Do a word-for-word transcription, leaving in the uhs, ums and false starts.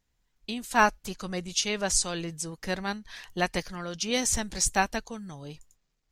Infatti, come diceva Solly Zuckerman, la tecnologia è sempre stata con noi.